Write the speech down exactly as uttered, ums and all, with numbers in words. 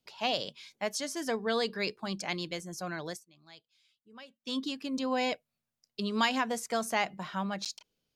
okay. That's just is a really great point to any business owner listening. Like, you might think you can do it and you might have the skill set, but how much